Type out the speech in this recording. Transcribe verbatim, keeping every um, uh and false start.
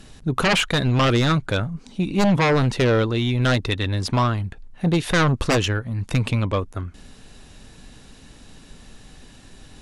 Lukashka and Maryanka he involuntarily united in his mind, and he found pleasure in thinking about them.